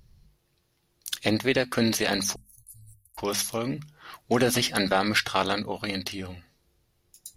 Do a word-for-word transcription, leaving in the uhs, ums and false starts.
Entweder können Sie einem vorgegebenen Kurs folgen oder sich an Wärmestrahlern orientieren.